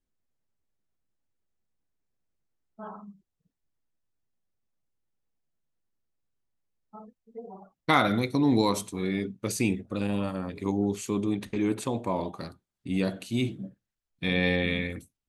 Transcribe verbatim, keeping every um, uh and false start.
Cara, não é que eu não gosto. É, assim, pra, eu sou do interior de São Paulo, cara. E aqui,